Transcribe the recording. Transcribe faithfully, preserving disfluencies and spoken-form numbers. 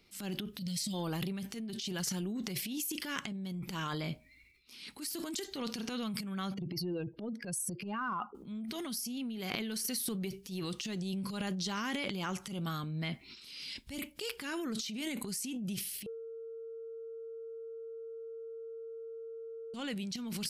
fare tutto da sola, rimettendoci la salute fisica e mentale. Questo concetto l'ho trattato anche in un altro episodio del podcast che ha un tono simile e lo stesso obiettivo, cioè di incoraggiare le altre mamme. Perché cavolo ci viene così difficile? Vinciamo forse